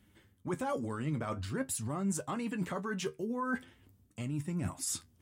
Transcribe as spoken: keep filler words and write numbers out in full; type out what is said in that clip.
without worrying about drips, runs, uneven coverage, or anything else.